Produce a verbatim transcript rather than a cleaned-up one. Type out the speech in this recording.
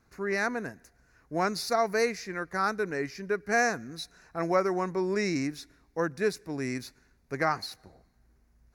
preeminent. One's salvation or condemnation depends on whether one believes or disbelieves the gospel.